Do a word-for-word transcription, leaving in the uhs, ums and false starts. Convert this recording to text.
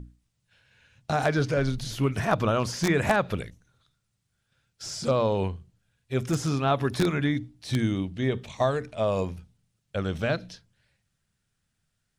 I just, I just wouldn't happen. I don't see it happening. So if this is an opportunity to be a part of an event